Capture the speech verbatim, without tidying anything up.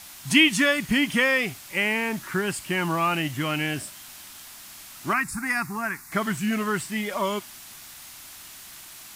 D J P K and Chris Camerani join us. Writes for The Athletic, covers the University of